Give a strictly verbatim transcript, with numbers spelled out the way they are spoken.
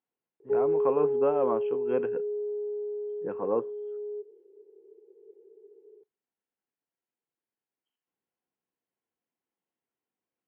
يا عم خلاص بقى، ما اشوف غيرها. يا خلاص.